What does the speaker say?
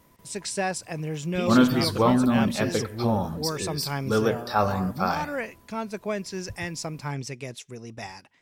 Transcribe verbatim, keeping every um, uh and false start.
success, and there's no one of his well-known epic poems or sometimes Lilith Talon moderate consequences, and sometimes it gets really bad.